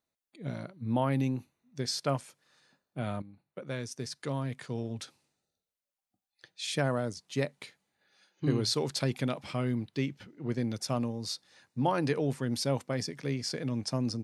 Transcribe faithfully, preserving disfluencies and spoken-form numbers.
uh, mining this stuff. Um, but there's this guy called Sharaz Jek, who hmm. was sort of taken up home deep within the tunnels, mined it all for himself, basically, sitting on tons and